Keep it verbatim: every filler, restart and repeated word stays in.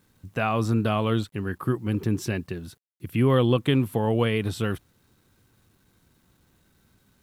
one thousand dollars in recruitment incentives. If you are looking for a way to serve